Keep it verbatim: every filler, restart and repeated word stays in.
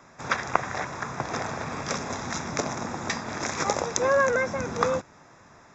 Tapi cuma masa di